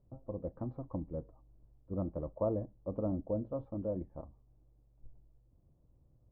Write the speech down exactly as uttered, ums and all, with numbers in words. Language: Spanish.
por descansos completos, durante los cuales otros encuentros son realizados.